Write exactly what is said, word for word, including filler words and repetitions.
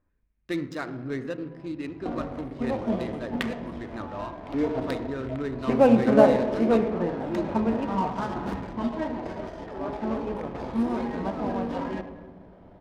Tình trạng người dân khi đến cơ quan công quyền để giải quyết một việc nào đó phải nhờ người nọ người kia